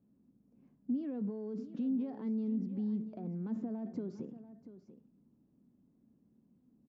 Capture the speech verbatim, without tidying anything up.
Mee Rebus, ginger onions beef and masala thosai.